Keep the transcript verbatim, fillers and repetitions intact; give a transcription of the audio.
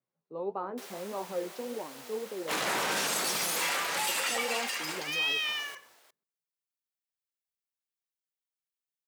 老闆請我去中環租地嚟食西多士飲奶茶。